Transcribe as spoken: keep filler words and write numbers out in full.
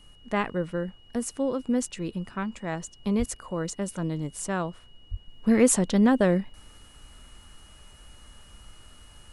That river is full of mystery and contrast in its course as London itself. Where is such another?